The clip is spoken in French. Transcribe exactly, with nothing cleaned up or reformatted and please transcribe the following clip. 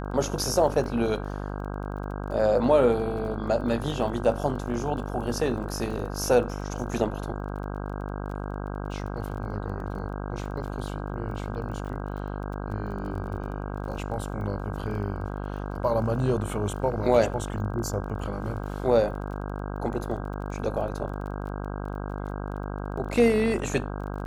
Moi je trouve que c'est ça en fait le... Euh, moi euh, ma, ma vie j'ai envie d'apprendre tous les jours, de progresser, donc c'est ça je trouve plus important. Je suis parfaitement d'accord avec toi. Moi je fais pas de crossfit mais je fais de la muscu. Et bah, je pense qu'on a à peu près, à part la manière de faire le sport, bah, ouais. Je pense que l'idée c'est à peu près la même. Ouais, complètement, je suis d'accord avec toi. Ok, je vais